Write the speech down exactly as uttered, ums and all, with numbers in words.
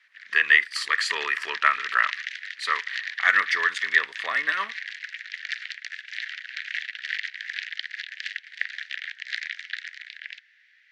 then they like slowly float down to the ground. So I don't know if Jordan's gonna be able to fly now.